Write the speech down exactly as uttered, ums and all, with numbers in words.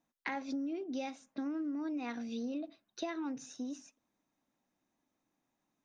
Avenue Gaston Monnerville, quarante-six,